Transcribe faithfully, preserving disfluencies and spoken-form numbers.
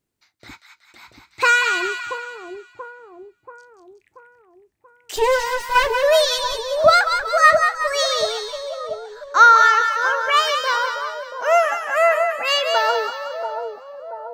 Pen. Q for green. Walk, walk, green. R for rainbow.